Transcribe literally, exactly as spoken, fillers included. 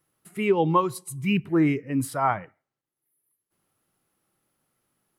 feel most deeply inside.